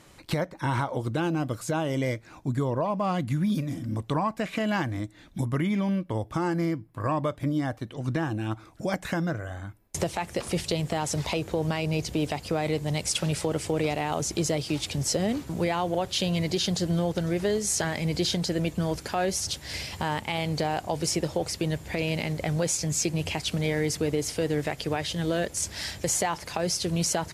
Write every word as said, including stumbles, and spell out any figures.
كات آها أغدانا بغزايلة وجورابا جوينة مطرات خلانة مبريل طوبانة برابا بنيات أغدانا وأتخمرها. The fact that fifteen thousand people may need to be evacuated in the next twenty-four to forty-eight hours is a huge concern. We are watching, in addition to the northern rivers, uh, in addition to the mid-north coast, uh, and uh, obviously the Hawkesbury, Nepean and, and Western Sydney catchment areas where there's further evacuation alerts, the south coast of New South